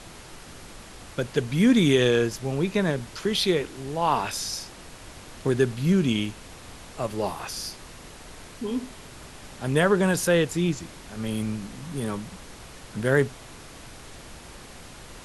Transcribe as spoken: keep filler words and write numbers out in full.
But the beauty is when we can appreciate loss for the beauty of loss. Mm-hmm. I'm never going to say it's easy. I mean, you know, I'm very